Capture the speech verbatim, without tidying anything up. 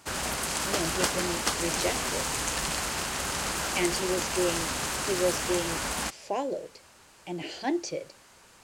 you know, he'd been rejected. And he was being, he was being followed and hunted